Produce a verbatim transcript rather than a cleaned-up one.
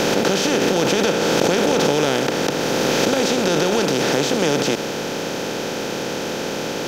可是我觉得回过头来，赖清德的问题还是没有解决。